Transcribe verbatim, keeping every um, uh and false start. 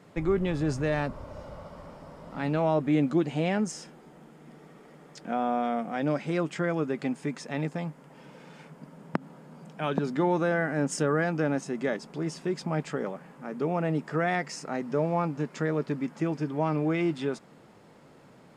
The good news is that I know I'll be in good hands. Uh, I know Hail Trailer, they can fix anything. I'll just go there and surrender and I say, guys, please fix my trailer. I don't want any cracks. I don't want the trailer to be tilted one way. Just